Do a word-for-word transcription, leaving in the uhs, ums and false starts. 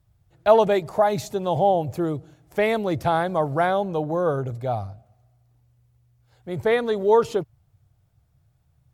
Elevate Christ in the home through family time around the Word of God. I mean, family worship